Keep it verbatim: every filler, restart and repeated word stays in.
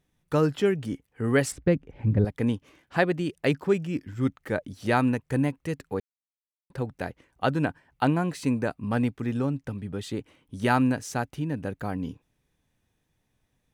ꯀꯜꯆꯔꯒꯤ ꯔꯦꯁꯄꯦꯛ ꯍꯦꯟꯒꯠꯂꯛꯀꯅꯤ ꯍꯥꯏꯕꯗꯤ ꯑꯩꯈꯣꯏꯒꯤ ꯔꯨꯠꯀ ꯌꯥꯝꯅ ꯀꯟꯅꯦꯛꯇꯦꯗ ꯑꯣꯏ ꯃꯊꯧ ꯇꯥꯏ ꯑꯗꯨꯅ ꯑꯉꯥꯡꯁꯤꯡꯗ ꯃꯅꯤꯄꯨꯔꯤ ꯂꯣꯟ ꯇꯝꯕꯤꯕꯁꯤ ꯌꯥꯝꯅ ꯁꯥꯊꯤꯅ ꯗꯔꯀꯥꯔꯅꯤ꯫